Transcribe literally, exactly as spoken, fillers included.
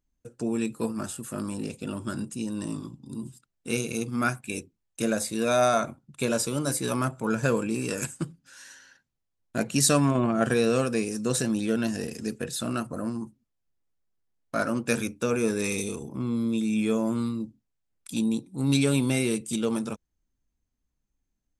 públicos más sus familias que los mantienen. Es, es más que, que la ciudad, que la segunda ciudad más poblada de Bolivia. Aquí somos alrededor de doce millones de, de personas para un, para un territorio de un millón, quini- un millón y medio de kilómetros.